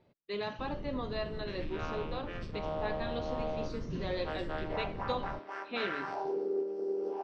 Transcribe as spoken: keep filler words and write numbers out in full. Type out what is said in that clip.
De la parte moderna de Düsseldorf destacan los edificios del arquitecto Herrich.